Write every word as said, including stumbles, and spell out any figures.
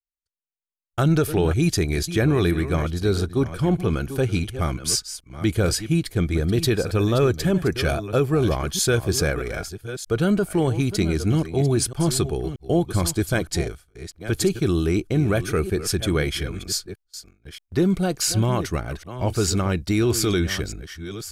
Underfloor heating is generally regarded as a good complement for heat pumps, because heat can be emitted at a lower temperature over a large surface area. But underfloor heating is not always possible or cost-effective, particularly in retrofit situations. Dimplex SmartRad offers an ideal solution.